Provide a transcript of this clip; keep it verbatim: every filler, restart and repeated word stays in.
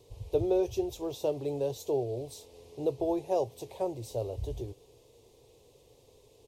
The merchants were assembling their stalls, and the boy helped a candy seller to do.